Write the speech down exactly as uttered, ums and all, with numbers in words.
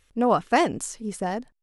"No offense," he said.